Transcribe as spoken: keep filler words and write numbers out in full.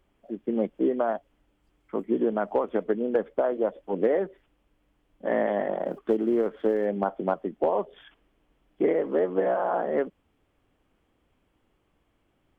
στην Αθήνα το χίλια εννιακόσια πενήντα επτά για σπουδές, ε, τελείωσε μαθηματικός και βέβαια ε,